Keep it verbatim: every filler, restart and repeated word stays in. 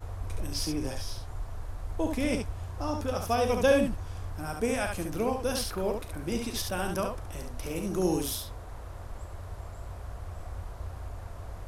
and see this. Okay, I'll put a fiver down, and I bet I can drop this cork and make it stand up in ten goes.